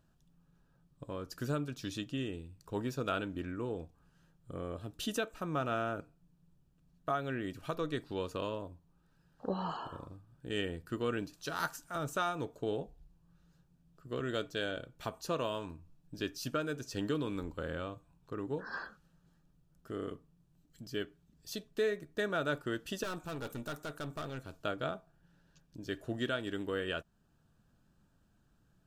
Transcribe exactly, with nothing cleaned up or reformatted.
어, 그 사람들 주식이 거기서 나는 밀로 어, 한 피자판만한 빵을 화덕에 구워서 와. 어, 예, 그거를 이제 쫙 쌓아, 쌓아놓고 그거를 이제 밥처럼 이제 집안에다 쟁겨 놓는 거예요. 그리고 그 이제 식대 때마다 그 피자 한 판 같은 딱딱한 빵을 갖다가 이제 고기랑 이런 거에 야